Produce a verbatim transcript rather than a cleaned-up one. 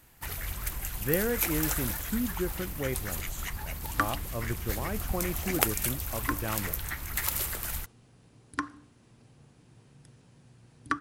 There it is in two different wavelengths at the top of the July twenty-two edition of the download.